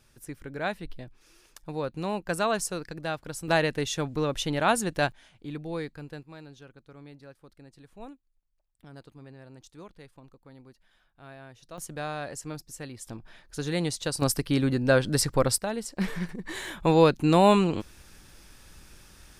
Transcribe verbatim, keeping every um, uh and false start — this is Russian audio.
цифры, графики. Вот. Но казалось, когда в Краснодаре это еще было вообще не развито, и любой контент-менеджер, который умеет делать фотки на телефон, на тот момент, наверное, на четвертый iPhone какой-нибудь, считал себя эс эм эм-специалистом. К сожалению, сейчас у нас такие люди до, до сих пор остались. Вот. Но